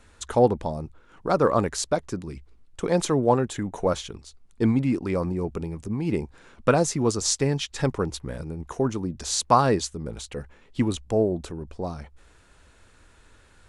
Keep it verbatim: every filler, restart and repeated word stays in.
is called upon, rather unexpectedly, to answer one or two questions immediately on the opening of the meeting, but as he was a stanch temperance man and cordially despised the minister, he was bold to reply.